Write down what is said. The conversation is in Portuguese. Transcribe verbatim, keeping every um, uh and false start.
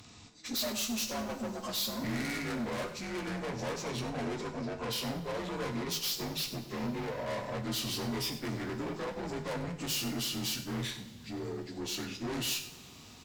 Quem sabe sustar uma convocação. E lembrar que ele ainda vai fazer uma outra convocação para jogadores que estão disputando a, a decisão da Superliga. Eu quero aproveitar muito esse, esse, esse gancho de, de vocês dois